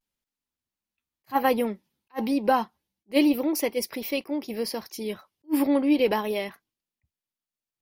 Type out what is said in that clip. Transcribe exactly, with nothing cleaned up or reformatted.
Travaillons, habits bas, délivrons cet esprit fécond qui veut sortir, ouvrons-lui les barrières.